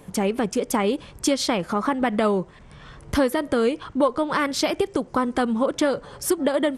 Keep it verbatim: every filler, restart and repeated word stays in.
cháy và chữa cháy, chia sẻ khó khăn ban đầu. Thời gian tới, Bộ Công an sẽ tiếp tục quan tâm hỗ trợ, giúp đỡ đơn